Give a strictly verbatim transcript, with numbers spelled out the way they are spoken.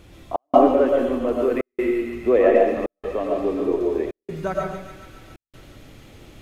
Am vrut în următorii doi ani să am văzut. Dacă